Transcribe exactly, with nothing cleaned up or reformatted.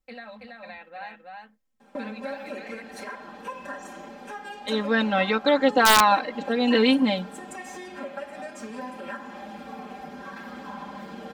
La hoja, la verdad, la verdad. Para mí no es. Y bueno, yo creo que está, que está bien de Disney.